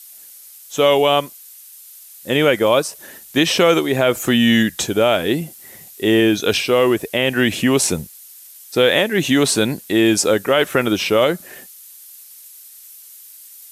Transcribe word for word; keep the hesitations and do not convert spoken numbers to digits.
So, um, anyway, guys, this show that we have for you today is a show with Andrew Hewison. So Andrew Hewison is a great friend of the show.